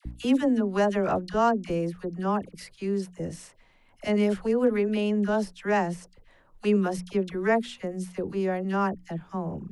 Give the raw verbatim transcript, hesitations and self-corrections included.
Even the weather of dog days would not excuse this, and if we would remain thus dressed, we must give directions that we are not at home.